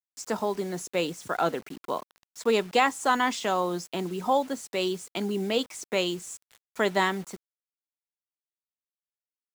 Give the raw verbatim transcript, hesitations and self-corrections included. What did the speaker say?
to holding the space for other people. So we have guests on our shows, and we hold the space, and we make space for them to